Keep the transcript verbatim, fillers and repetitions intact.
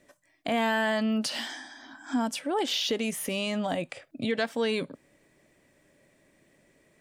And uh, it's a really shitty scene. Like, you're definitely